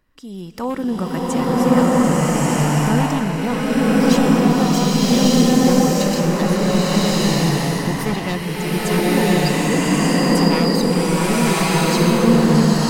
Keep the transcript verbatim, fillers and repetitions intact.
떠오르는 것 같지 않으세요? 너희들은요, 친구들과 친구들과 조심하세요. 목소리가 굉장히 작은 목소리, 제 마음속에 마음을 가지고